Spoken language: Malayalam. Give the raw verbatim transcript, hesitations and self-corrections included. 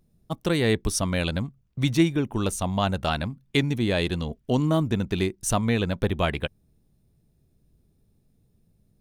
യാത്രയയപ്പു സമ്മേളനം, വിജയികൾക്കുള്ള സമ്മാനദാനം എന്നിവയായിരുന്നു ഒന്നാം ദിനത്തിലെ സമ്മേളന പരിപാടികൾ